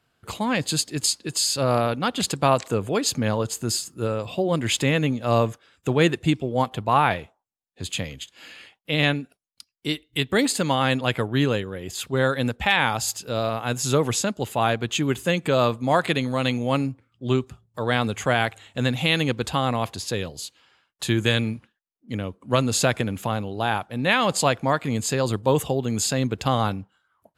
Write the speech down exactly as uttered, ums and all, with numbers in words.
clients, just it's it's uh, not just about the voicemail. It's this the whole understanding of the way that people want to buy has changed, and it it brings to mind like a relay race where in the past, uh, this is oversimplified, but you would think of marketing running one loop around the track and then handing a baton off to sales to then you know run the second and final lap. And now it's like marketing and sales are both holding the same baton